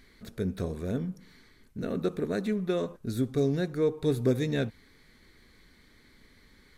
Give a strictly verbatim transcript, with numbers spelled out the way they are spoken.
adwentowym, no, doprowadził do zupełnego pozbawienia